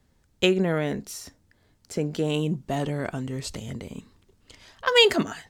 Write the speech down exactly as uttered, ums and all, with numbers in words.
ignorance to gain better understanding. I mean, come on.